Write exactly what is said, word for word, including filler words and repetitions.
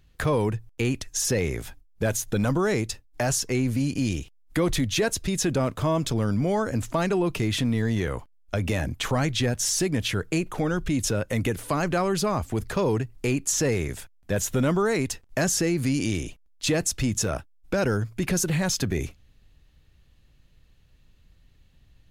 Code eight save. That's the number eight, S A V E. Go to jets pizza dot com to learn more and find a location near you. Again, try Jet's signature eight-corner pizza and get five dollars off with code eight save. That's the number eight, S A V E. Jet's Pizza. Better because it has to be.